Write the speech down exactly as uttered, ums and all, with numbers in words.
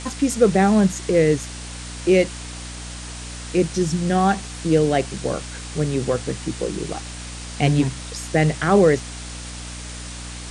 last piece of a balance is it it does not feel like work when you work with people you love and you spend hours